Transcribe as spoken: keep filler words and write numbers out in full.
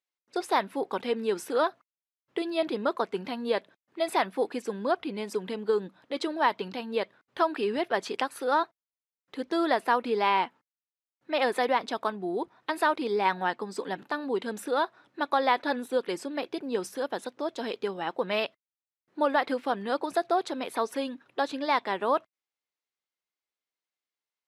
giúp sản phụ có thêm nhiều sữa. Tuy nhiên thì mướp có tính thanh nhiệt, nên sản phụ khi dùng mướp thì nên dùng thêm gừng để trung hòa tính thanh nhiệt, thông khí huyết và trị tắc sữa. Thứ tư là rau thì là. Mẹ ở giai đoạn cho con bú, ăn rau thì là ngoài công dụng làm tăng mùi thơm sữa mà còn là thần dược để giúp mẹ tiết nhiều sữa và rất tốt cho hệ tiêu hóa của mẹ. Một loại thực phẩm nữa cũng rất tốt cho mẹ sau sinh, đó chính là cà rốt.